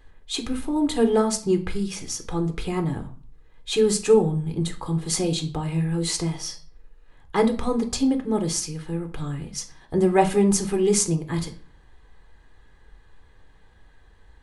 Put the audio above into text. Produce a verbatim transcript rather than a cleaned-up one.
She performed her last new pieces upon the piano. She was drawn into conversation by her hostess, and upon the timid modesty of her replies and the reverence of her listening attitude,